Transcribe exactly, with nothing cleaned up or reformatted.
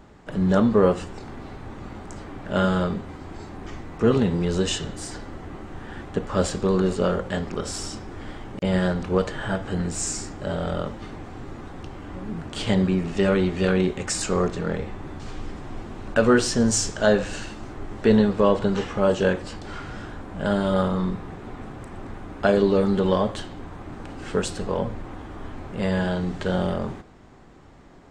a number of um, brilliant musicians. The possibilities are endless, and what happens uh, can be very, very extraordinary. Ever since I've been involved in the project, um, I learned a lot, first of all, and uh,